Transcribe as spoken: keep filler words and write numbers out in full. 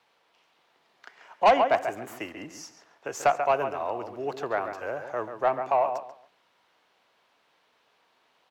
Are you better than Thebes, that sat by the Nile with water round her, her rampart